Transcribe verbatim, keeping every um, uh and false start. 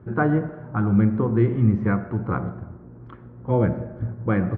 detalle al momento de iniciar tu trámite. ¿Cómo ven? Bueno, pues